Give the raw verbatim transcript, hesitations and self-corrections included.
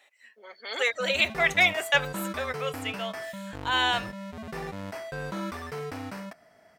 Mm-hmm. Clearly, we're doing this episode, we're both single. Um,